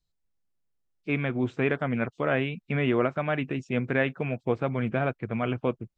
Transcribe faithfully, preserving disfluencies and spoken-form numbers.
y me gusta ir a caminar por ahí y me llevo la camarita y siempre hay como cosas bonitas a las que tomarle fotos.